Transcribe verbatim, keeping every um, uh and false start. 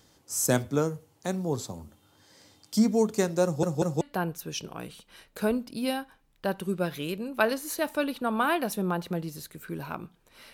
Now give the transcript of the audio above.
Sampler and more sound. Keyboard के अंदर हो, हो, हो dann zwischen euch. Könnt ihr darüber reden? Weil es ist ja völlig normal, dass wir manchmal dieses Gefühl haben.